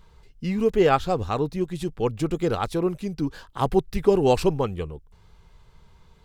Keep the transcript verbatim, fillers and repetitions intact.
ইউরোপে আসা ভারতীয় কিছু পর্যটকের আচরণ কিন্তু আপত্তিকর ও অসম্মানজনক।